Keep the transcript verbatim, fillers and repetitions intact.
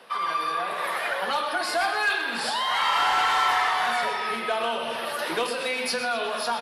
And I'm Chris Evans! That's it, keep that up. He doesn't need to know what's happening.